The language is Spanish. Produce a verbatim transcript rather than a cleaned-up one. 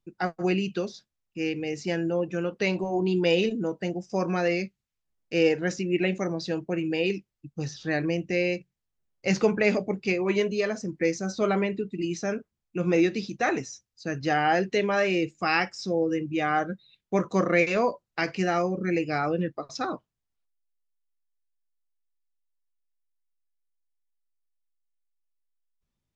abuelitos que me decían, no, yo no tengo un email, no tengo forma de eh, recibir la información por email. Y pues realmente es complejo porque hoy en día las empresas solamente utilizan los medios digitales. O sea, ya el tema de fax o de enviar por correo ha quedado relegado en el pasado.